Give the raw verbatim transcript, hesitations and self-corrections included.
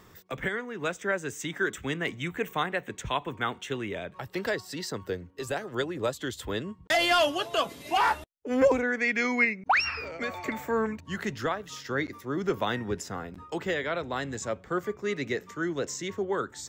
Apparently, Lester has a secret twin that you could find at the top of Mount Chiliad. I think I see something. Is that really Lester's twin? Hey, yo, what the fuck? What are they doing? Myth confirmed. You could drive straight through the Vinewood sign. Okay, I gotta line this up perfectly to get through. Let's see if it works.